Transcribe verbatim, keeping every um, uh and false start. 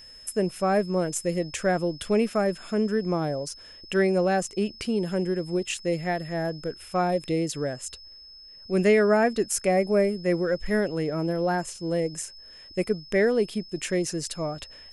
Than five months they had traveled twenty-five hundred miles, during the last eighteen hundred of which they had had but five days' rest. When they arrived at Skagway, they were apparently on their last legs. They could barely keep the traces taut.